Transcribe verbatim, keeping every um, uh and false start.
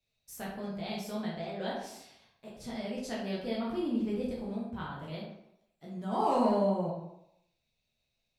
sta con te, insomma, è bello, eh? E cioè, Richard glielo chiede, ma quindi mi vedete come un padre? No!